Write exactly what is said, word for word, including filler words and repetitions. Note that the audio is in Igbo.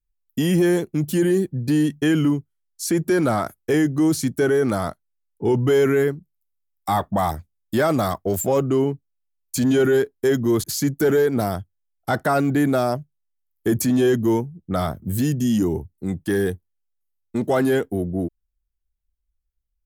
ihe nkiri dị elu site na ego sitere na obere akpa yana ụfọdụ tinyere ego sitere na aka ndị na-etinye ego na vidiyo nke nkwanye ùgwù.